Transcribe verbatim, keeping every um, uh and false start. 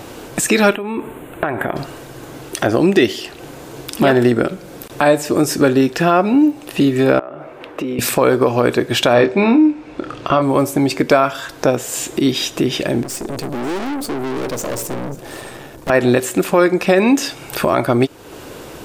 Es geht heute um Anka, also um dich, meine ja. Liebe. Als wir uns überlegt haben, wie wir die Folge heute gestalten, haben wir uns nämlich gedacht, dass ich dich ein bisschen interviewe, so wie ihr das aus den beiden letzten Folgen kennt, wo Anka mich